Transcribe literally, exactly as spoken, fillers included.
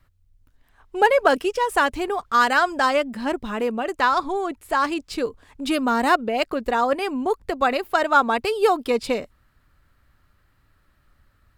મને બગીચા સાથેનું આરામદાયક ઘર ભાડે મળતાં હું ઉત્સાહિત છું, જે મારા બે કૂતરાઓને મુક્તપણે ફરવા માટે યોગ્ય છે.